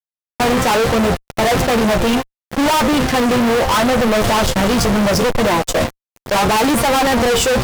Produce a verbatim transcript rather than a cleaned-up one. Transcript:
ચાલકોને ફરજ પડી હતી. કુવાભીર ઠંડીનો આનંદ લેતા શહેરીજનો નજરે પડ્યા છે. તો આ વહેલી સવારના દ્રશ્યો